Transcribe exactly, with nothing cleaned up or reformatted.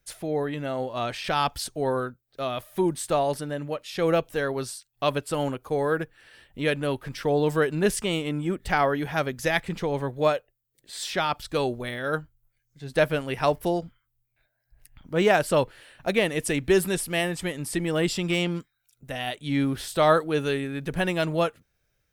for, you know, uh, shops or uh, food stalls, and then what showed up there was of its own accord. You had no control over it. In this game, in Yoot Tower, you have exact control over what shops go where, which is definitely helpful. But yeah, so again, it's a business management and simulation game that you start with, a, depending on what